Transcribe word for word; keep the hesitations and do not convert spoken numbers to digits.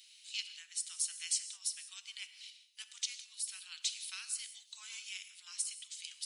hiljadu devetsto osamdeset osme. godine na početku stvaralačke faze u kojoj je vlastitu filmsku